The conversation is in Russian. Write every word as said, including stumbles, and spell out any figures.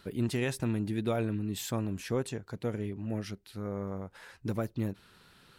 интересном индивидуальном инвестиционном счете, который может давать мне